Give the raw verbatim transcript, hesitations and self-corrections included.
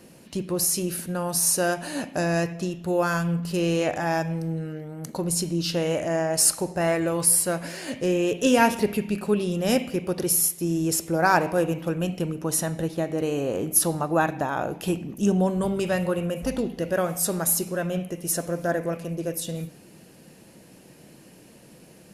tipo Sifnos, eh, tipo anche, ehm, come si dice, eh, Scopelos eh, e altre più piccoline che potresti esplorare. Poi eventualmente mi puoi sempre chiedere, insomma, guarda, che io mo non mi vengono in mente tutte, però insomma sicuramente ti saprò dare qualche indicazione in più.